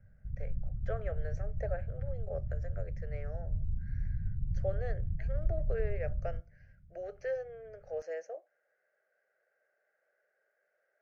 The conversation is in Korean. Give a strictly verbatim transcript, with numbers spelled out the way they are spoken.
네, 걱정이 없는 상태가 행복인 것 같다는 생각이 드네요. 저는 행복을 약간 모든 것에서